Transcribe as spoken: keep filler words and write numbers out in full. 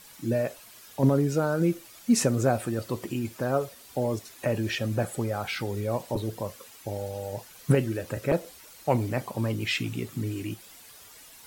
leanalizálni, hiszen az elfogyasztott étel az erősen befolyásolja azokat a vegyületeket, aminek a mennyiségét méri.